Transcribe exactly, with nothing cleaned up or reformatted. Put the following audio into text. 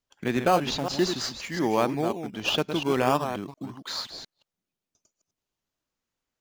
Le départ du sentier se situe au hameau de Château-Bollard de Houlx.